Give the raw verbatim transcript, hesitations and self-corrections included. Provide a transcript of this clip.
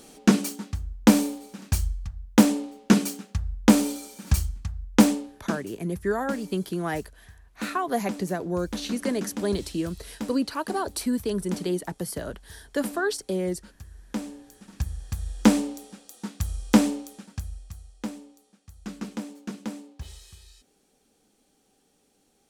Party. And if you're already thinking like, how the heck does that work? She's going to explain it to you. But we talk about two things in today's episode. The first is